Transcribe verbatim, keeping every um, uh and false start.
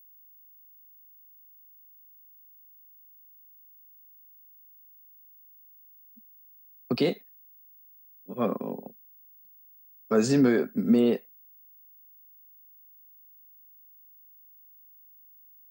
OK. Waouh! Vas-y, me mais